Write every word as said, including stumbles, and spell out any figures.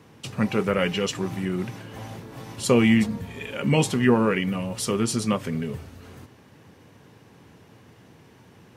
printer that I just reviewed. So you, most of you already know, so this is nothing new.